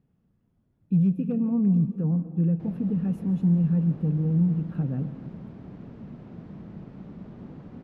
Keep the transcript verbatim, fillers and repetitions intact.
Il est également militant de la Confédération générale italienne du travail.